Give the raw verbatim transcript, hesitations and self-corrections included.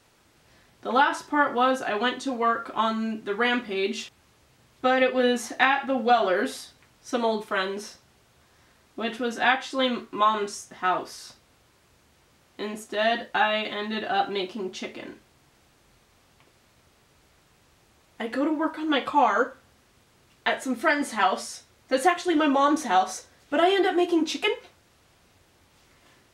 The last part was I went to work on the Rampage, but it was at the Wellers, some old friends, which was actually Mom's house. Instead, I ended up making chicken. I go to work on my car at some friend's house. That's actually my mom's house, but I end up making chicken?